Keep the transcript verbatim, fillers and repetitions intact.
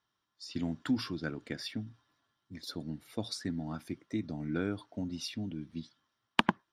Si l'on touche aux allocations, ils seront forcément affectés dans leurs conditions de vie.